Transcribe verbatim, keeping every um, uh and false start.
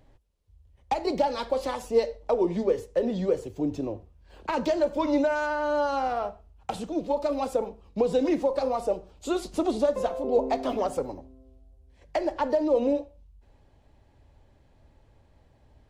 Edi Ghana akosha ase e wo U S ene U S fo ntino a Ghana fo nyina asuku fo ka ho asem Mozambique fo ka ho asem civil society afo e ka ho asem no ene adane omu